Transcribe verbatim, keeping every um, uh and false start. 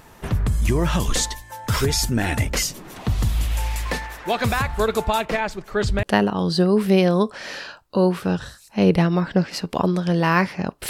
Your host, Chris Mannix. Welcome back, Vertical Podcast with Chris Mannix. We vertellen al zoveel over, hey, daar mag nog eens op andere lagen, op